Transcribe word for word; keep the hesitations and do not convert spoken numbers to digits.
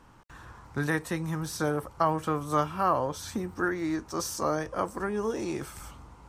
Letting himself out of the house, he breathed a sigh of relief.